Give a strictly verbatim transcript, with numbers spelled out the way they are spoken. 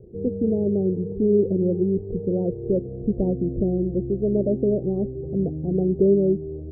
fifty-nine ninety-two and released July sixth, two thousand ten. This is another favorite match among gamers